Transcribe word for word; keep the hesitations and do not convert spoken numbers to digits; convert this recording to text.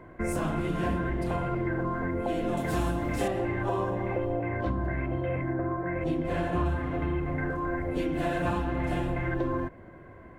Sarmiento y lo canteo, impera, imperante.